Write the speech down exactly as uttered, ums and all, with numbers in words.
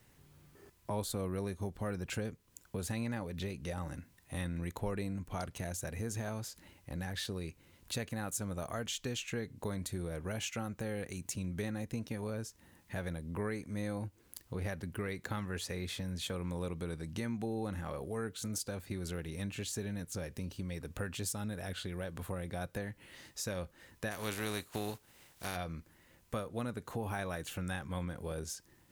Also, a really cool part of the trip was hanging out with Jake Gallen and recording podcasts at his house and actually checking out some of the Arts District, going to a restaurant there, eighteen bin I think it was, having a great meal. We had the great conversations, showed him a little bit of the gimbal and how it works and stuff. He was already interested in it, so I think he made the purchase on it actually right before I got there. So that was really cool. Um, but one of the cool highlights from that moment was